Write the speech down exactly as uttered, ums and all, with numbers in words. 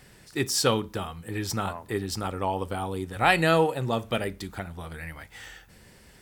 It's so dumb. It is not. Wow. It is not at all the Valley that I know and love, but I do kind of love it anyway.